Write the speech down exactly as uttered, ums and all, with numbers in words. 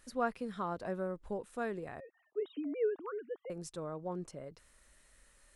was working hard over a portfolio, which he knew was one of the things Dora wanted.